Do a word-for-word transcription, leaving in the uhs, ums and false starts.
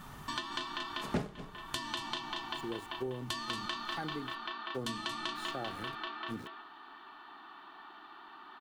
She was born in Paddington, Shire, England.